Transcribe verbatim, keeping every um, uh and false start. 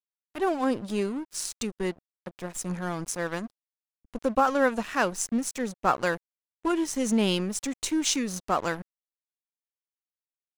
I don't want you, stupid," addressing her own servant, "but the butler of the house, Mister's butler. What is his name? Mister Two Shoes' butler."